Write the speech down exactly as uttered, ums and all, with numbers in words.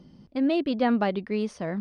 It may be done by degrees, sir.